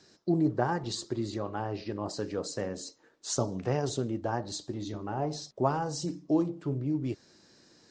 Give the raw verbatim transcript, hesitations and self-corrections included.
unidades prisionais de nossa diocese. São dez unidades prisionais, quase oito mil